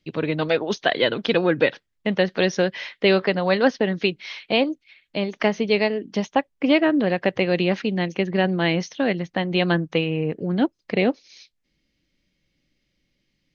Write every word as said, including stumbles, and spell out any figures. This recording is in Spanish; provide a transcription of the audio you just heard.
y porque no me gusta, ya no quiero volver. Entonces por eso te digo que no vuelvas, pero en fin, él, él casi llega, al- ya está llegando a la categoría final que es Gran Maestro, él está en Diamante uno, creo.